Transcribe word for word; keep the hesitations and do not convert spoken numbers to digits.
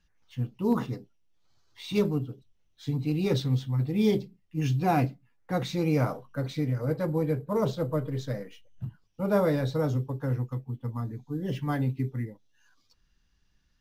Чертухин, все будут с интересом смотреть и ждать, как сериал, как сериал. Это будет просто потрясающе. Ну, давай я сразу покажу какую-то маленькую вещь, маленький прием.